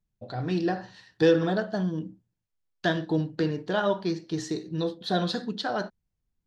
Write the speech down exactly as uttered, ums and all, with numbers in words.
Camila, pero no era tan, tan compenetrado que, que se, no, o sea, no se escuchaba